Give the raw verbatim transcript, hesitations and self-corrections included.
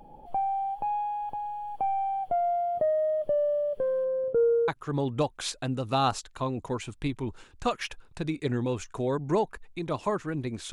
Lacrimal ducts and the vast concourse of people, touched to the innermost core, broke into heartrending